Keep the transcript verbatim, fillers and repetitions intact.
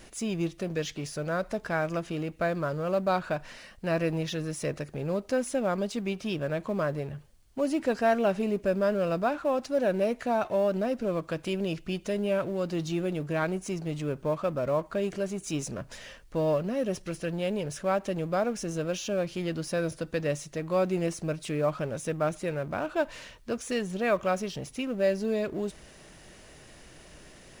i virtemberških sonata Karla Filipa Emanuela Baha. Narednih šezdesetak minuta sa vama će biti Ivana Komadina. Muzika Karla Filipa Emanuela Baha otvara neka od najprovokativnijih pitanja u određivanju granice između epoha baroka i klasicizma. Po najrasprostranjenijem shvatanju, barok se završava hiljadu sedamsto pedesete. godine smrću Johana Sebastijana Baha, dok se zreo klasični stil vezuje uz